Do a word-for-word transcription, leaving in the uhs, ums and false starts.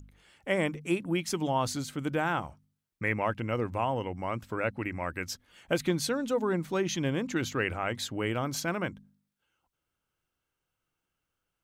and eight weeks of losses for the Dow. May marked another volatile month for equity markets as concerns over inflation and interest rate hikes weighed on sentiment.